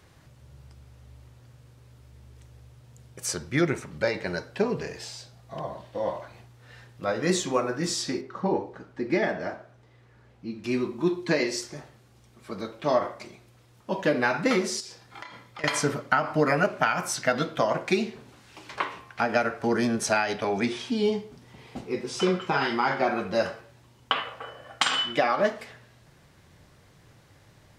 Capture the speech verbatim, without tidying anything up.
It's a beautiful bacon at two this. Oh boy. Like this one, this cook together, it give a good taste for the turkey. Okay, now this, it's a, I put in a pot, got the turkey. I gotta put inside over here. At the same time, I got the garlic.